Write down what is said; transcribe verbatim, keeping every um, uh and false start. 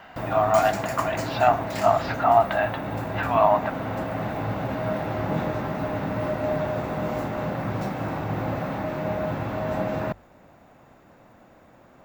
Neuroendocrine cells are scattered throughout the